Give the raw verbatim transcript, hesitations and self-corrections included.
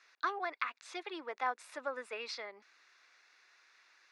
I want activity without civilization.